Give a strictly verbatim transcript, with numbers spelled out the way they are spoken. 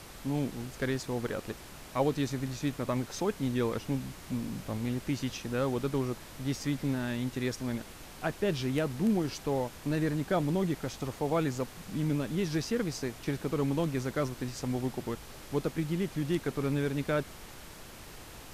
ну, скорее всего, вряд ли. А вот если ты действительно там их сотни делаешь, ну, там, или тысячи, да, вот это уже действительно интересный момент. Опять же, я думаю, что наверняка многих оштрафовали за именно... Есть же сервисы, через которые многие заказывают эти самовыкупы. Вот определить людей, которые наверняка